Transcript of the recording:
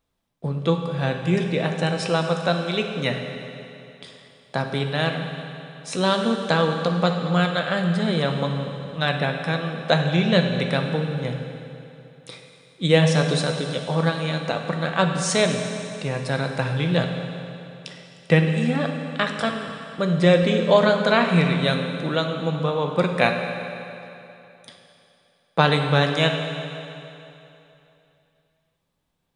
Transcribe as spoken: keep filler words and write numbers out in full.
untuk hadir di acara selamatan miliknya. Tapi Nar selalu tahu tempat mana aja yang mengadakan tahlilan di kampungnya. Ia satu-satunya orang yang tak pernah absen di acara tahlilan. Dan ia akan menjadi orang terakhir yang pulang membawa berkat. Paling banyak